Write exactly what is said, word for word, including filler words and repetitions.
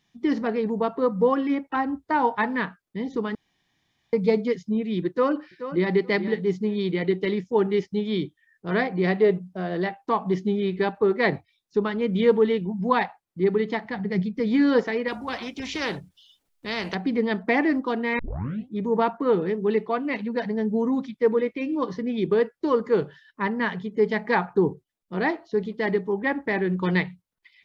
kita sebagai ibu bapa boleh pantau anak. Eh, so maknanya gadget sendiri, betul? betul? Dia ada tablet dia sendiri, dia ada telefon dia sendiri. Alright, dia ada uh, laptop dia sendiri ke apa kan. So maknanya dia boleh buat, dia boleh cakap dengan kita, ya saya dah buat e-tuition. Kan? Tapi dengan parent connect, ibu bapa eh, boleh connect juga dengan guru, kita boleh tengok sendiri betul ke anak kita cakap tu. Alright, so kita ada program parent connect.